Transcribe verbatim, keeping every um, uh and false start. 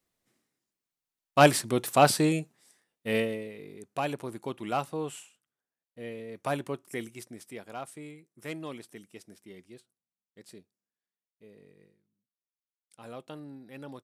Πάλι στην πρώτη φάση, ε, πάλι από δικό του λάθος, ε, πάλι πρώτη τελική στην εστία γράφει. Δεν είναι όλες οι τελικές στην εστία ίδιες, έτσι. Ε, αλλά όταν ένα